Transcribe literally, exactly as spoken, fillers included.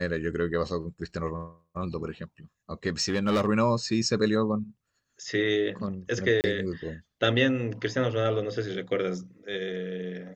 manera. Yo creo que pasó con Cristiano Ronaldo, por ejemplo. Aunque si bien no la arruinó, sí se peleó con, Sí, con, es con el que técnico y todo. también Cristiano Ronaldo, no sé si recuerdas, eh,